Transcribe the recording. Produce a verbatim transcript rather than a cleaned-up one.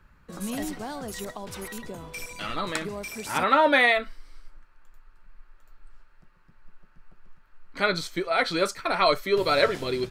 Me? As well as your alter ego. I don't know, man. I don't know, man. Kind of just feel. Actually, that's kind of how I feel about everybody with